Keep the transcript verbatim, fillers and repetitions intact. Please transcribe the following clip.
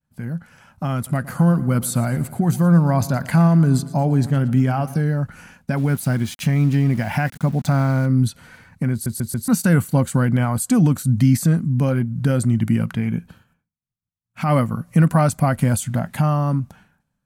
there. Uh, it's my current website. Of course, vernon ross dot com is always going to be out there. That website is changing. It got hacked a couple times, and it's, it's, it's, it's in a state of flux right now. It still looks decent, but it does need to be updated. However, enterprise podcaster dot com,